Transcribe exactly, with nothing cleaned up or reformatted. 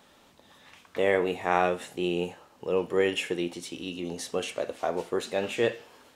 There we have the little bridge for the A T T E getting smushed by the five oh first gunship.